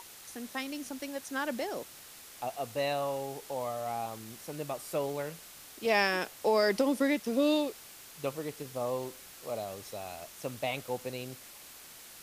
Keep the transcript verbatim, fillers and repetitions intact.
and finding something that's not a bill. A, a bill or um, something about solar. Yeah, or don't forget to vote. Don't forget to vote. What else? Uh, some bank opening.